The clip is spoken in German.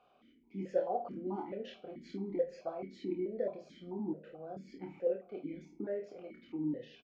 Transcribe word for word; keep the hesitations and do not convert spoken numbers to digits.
Die Saugnummer-Einspeisung der zwei Zylinder des U-Motors erfolgte erstmals elektronisch.